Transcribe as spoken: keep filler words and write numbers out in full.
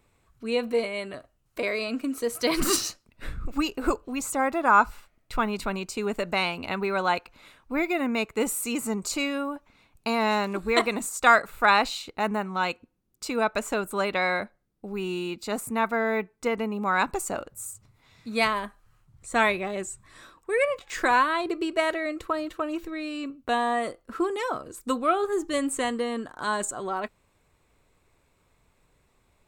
We have been very inconsistent. we we started off twenty twenty-two with a bang, and we were like, we're going to make this season two, and we're going to start fresh. And then like two episodes later, we just never did any more episodes. Yeah. Sorry, guys. We're going to try to be better in twenty twenty-three, but who knows? The world has been sending us a lot of